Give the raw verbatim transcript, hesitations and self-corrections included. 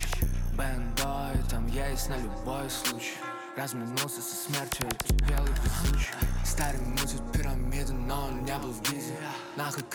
Бэндбой, там есть на любой случай. Разминулся со смертью, этот белый везучий. Старый мутит пирамиды, но он не был в Гизе. Нахуй